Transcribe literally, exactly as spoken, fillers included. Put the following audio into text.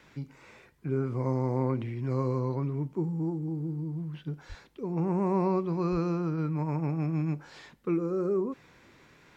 Le vent du nord nous pousse tendrement pleurer.